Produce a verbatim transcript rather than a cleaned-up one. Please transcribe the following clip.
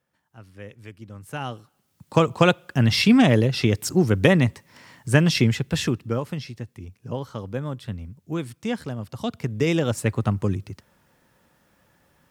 וגדעון סער, כל, כל האנשים האלה שיצאו, ובנט, זה אנשים שפשוט באופן שיטתי, לאורך הרבה מאוד שנים, הוא הבטיח להם הבטחות כדי לרסק אותם פוליטית.